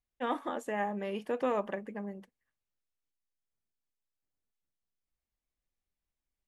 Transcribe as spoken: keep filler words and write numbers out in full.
No, o sea, me he visto todo prácticamente.